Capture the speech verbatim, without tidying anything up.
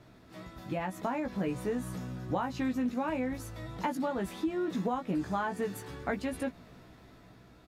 gas fireplaces, washers and dryers, as well as huge walk-in closets are just a